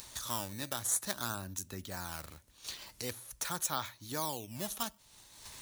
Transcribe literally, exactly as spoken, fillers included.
خانه بسته اند دگر. افتتح یا مفتح